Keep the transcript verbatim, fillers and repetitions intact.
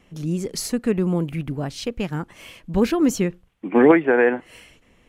Lise, ce que le monde lui doit chez Perrin. Bonjour monsieur. Bonjour Isabelle.